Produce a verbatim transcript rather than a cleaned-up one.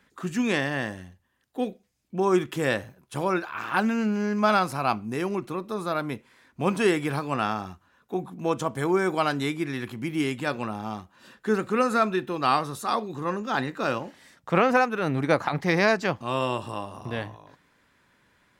그중에 꼭 뭐 이렇게 저걸 아는 만한 사람, 내용을 들었던 사람이 먼저 얘기를 하거나 꼭 뭐 저 배우에 관한 얘기를 이렇게 미리 얘기하거나 그래서 그런 사람들이 또 나와서 싸우고 그러는 거 아닐까요? 그런 사람들은 우리가 강퇴해야죠. 어허. 네.